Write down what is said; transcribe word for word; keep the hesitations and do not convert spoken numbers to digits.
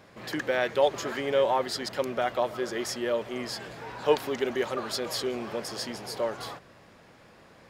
Too bad. Dalton Trevino obviously is coming back off of his A C L, and he's hopefully going to be one hundred percent soon once the season starts.